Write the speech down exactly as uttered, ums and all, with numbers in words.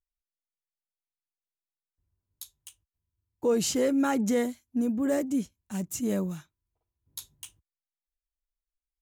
Kòṣeémájẹ ni búrẹ́dì àti ẹ̀wà.